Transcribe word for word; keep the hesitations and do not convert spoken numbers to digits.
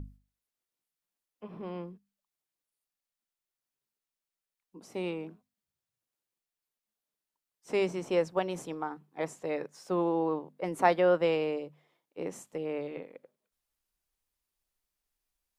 Ujú. Sí, sí, sí, sí, es buenísima. Este, su ensayo de, este,